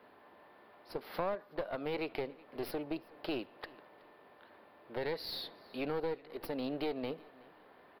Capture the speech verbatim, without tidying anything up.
So for the American, this will be Kate, whereas you know that it's an Indian name.